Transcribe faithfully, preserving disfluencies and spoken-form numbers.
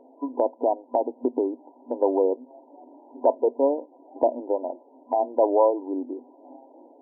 that can participate in the web, the better the internet and the world will be.